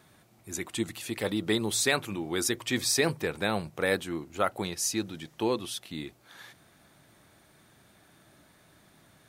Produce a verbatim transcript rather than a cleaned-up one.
Executive que fica ali bem no centro do Executive Center, né? Um prédio já conhecido de todos que